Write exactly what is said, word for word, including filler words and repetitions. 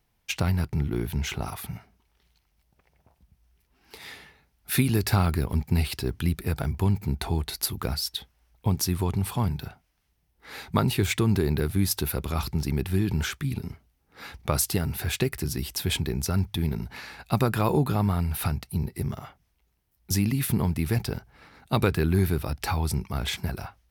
steinerten Löwen schlafen. Viele Tage und Nächte blieb er beim bunten Tod zu Gast, und sie wurden Freunde. Manche Stunde in der Wüste verbrachten sie mit wilden Spielen. Bastian versteckte sich zwischen den Sanddünen, aber Graograman fand ihn immer. Sie liefen um die Wette, aber der Löwe war tausendmal schneller.